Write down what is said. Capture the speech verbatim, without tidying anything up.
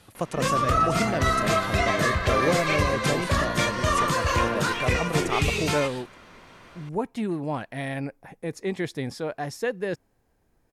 فترة مهمة من تاريخ المغرب ومن تاريخ الأمر يتعلق. So, what do you want? And it's interesting. So I said this